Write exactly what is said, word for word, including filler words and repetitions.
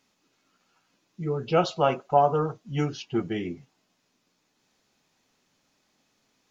You're just like father used to be.